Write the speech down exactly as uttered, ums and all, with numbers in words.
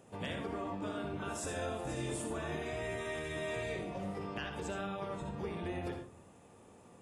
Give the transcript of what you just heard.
Never opened myself this way. Life is ours, we live it.